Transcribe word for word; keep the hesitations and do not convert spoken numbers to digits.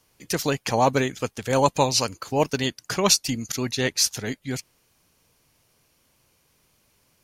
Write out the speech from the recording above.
Actively collaborate with developers and coordinate cross-team projects throughout your